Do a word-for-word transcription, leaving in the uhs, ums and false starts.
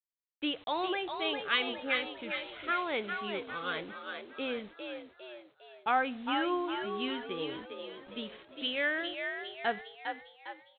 The only the thing only I'm thing here I'm to challenge, challenge you on is, is are you, are you using, using the fear, fear of, of, of